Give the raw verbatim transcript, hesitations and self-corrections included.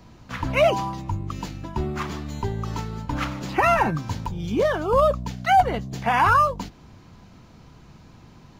Eight. Ten. You did it, pal.